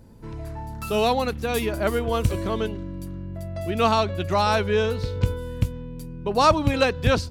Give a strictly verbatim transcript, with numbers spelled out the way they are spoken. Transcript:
So I want to tell you, everyone, for coming. We know how the drive is. But why would we let this